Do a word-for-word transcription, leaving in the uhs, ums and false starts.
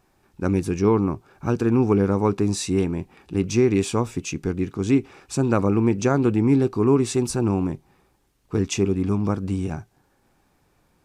Da mezzogiorno altre nuvole ravolte insieme, leggeri e soffici per dir così, s'andava lumeggiando di mille colori senza nome, quel cielo di Lombardia.